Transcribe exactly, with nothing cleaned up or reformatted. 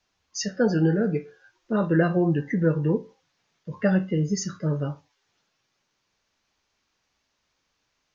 Certains œnologues parlent de l'arôme de cuberdon pour caractériser certains vins.